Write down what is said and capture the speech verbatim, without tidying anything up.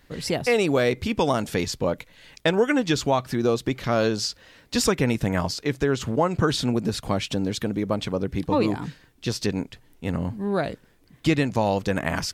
Yes. Anyway, people on Facebook. And we're going to just walk through those because, just like anything else, if there's one person with this question, there's going to be a bunch of other people oh, who yeah. just didn't, you know, right. get involved and ask